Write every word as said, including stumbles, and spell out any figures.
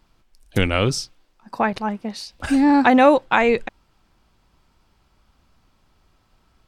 Who knows? I quite like it. Yeah. I know I